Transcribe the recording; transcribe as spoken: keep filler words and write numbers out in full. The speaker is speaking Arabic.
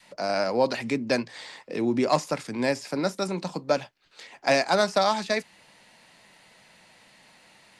آآ واضح جدًا وبيأثّر في الناس، فالناس لازم تاخد بالها. آآ أنا الصراحة شايف